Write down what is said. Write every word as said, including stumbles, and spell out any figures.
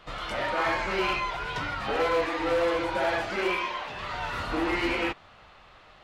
And back seat, boys and girls, back seat, three.